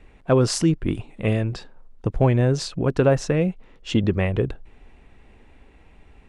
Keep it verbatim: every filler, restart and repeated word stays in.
I was sleepy, and the point is, what did I say? She demanded.